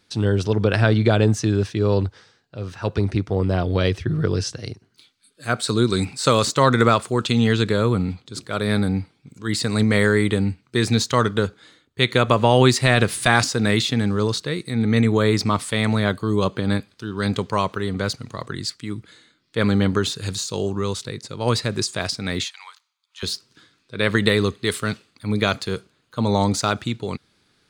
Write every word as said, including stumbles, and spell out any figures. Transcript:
listeners a little bit of how you got into the field of helping people in that way through real estate. Absolutely. So I started about fourteen years ago and just got in and recently married, and business started to pick up. I've always had a fascination in real estate. In many ways, my family, I grew up in it through rental property, investment properties. A few family members have sold real estate. So I've always had this fascination with just that every day looked different, and we got to come alongside people and